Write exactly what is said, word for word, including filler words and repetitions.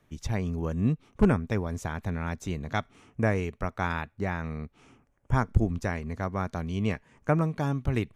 ไช่อิงเหวินผู้นำไต้หวันสาธารณรัฐจีนนะครับได้ประกาศอย่างภาคภูมิใจนะครับว่าตอนนี้เนี่ยกำลังการผลิต